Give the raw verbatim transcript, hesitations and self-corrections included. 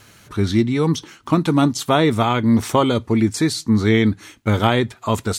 Präsidiums konnte man zwei Wagen voller Polizisten sehen, bereit, auf das